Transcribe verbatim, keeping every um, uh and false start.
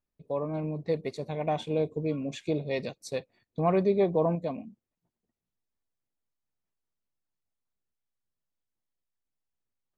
গরমের মধ্যে বেঁচে থাকাটা আসলে খুবই মুশকিল হয়ে যাচ্ছে। তোমার ওইদিকে গরম কেমন?